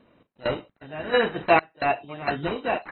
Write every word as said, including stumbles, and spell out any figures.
Okay? And that is the fact that when I made that